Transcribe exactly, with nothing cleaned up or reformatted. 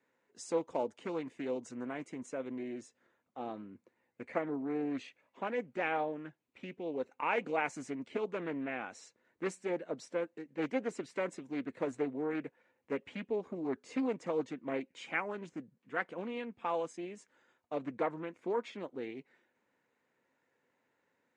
so-called killing fields in the nineteen seventies, um, the Khmer Rouge hunted down people with eyeglasses and killed them en masse. This did they did this ostensibly because they worried that people who were too intelligent might challenge the draconian policies of the government. Fortunately,